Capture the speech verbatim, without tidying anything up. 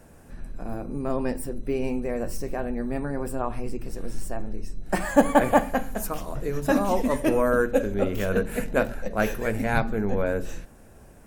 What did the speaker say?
uh, moments of being there that stick out in your memory, or was it all hazy because it was the seventies? It's all, it was all a blur to me, Heather. No, like what happened was,